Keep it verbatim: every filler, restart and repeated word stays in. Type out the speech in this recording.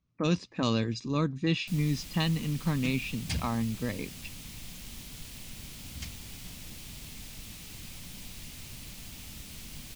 Both pillars, Lord Vishnu's ten incarnations, are engraved.